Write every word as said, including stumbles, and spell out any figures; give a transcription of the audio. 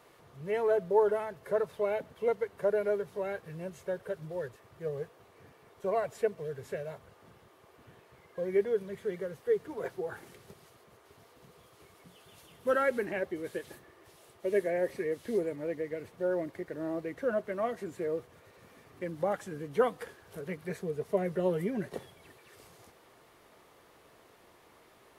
nail that board on, cut a flat, flip it, cut another flat, and then start cutting boards. You know, it, it's a lot simpler to set up. All you gotta do is make sure you got a straight two by four. But I've been happy with it. I think I actually have two of them. I think I got a spare one kicking around. They turn up in auction sales in boxes of junk. I think this was a five dollar unit.